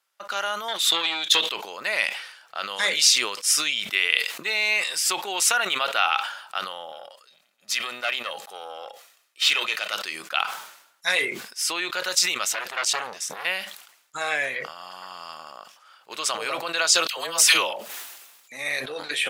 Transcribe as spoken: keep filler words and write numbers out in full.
からのそういうちょっとこうねあの、はい、意思を継いででそこをさらにまたあの自分なりのこう広げ方というか、はい、そういう形で今されてらっしゃるんですね。はい。あお父さんも喜んでらっしゃると思いますよ。ねえどうでし